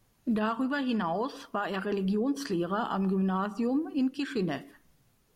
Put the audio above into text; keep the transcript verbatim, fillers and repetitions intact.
Darüber hinaus war er Religionslehrer am Gymnasium in Kischinew.